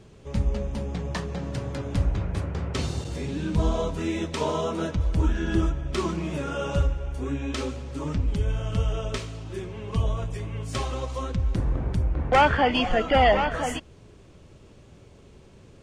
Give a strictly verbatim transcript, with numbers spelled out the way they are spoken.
في الماضي قامت كل الدنيا كل الدنيا لامرأة صرخت وخليفتان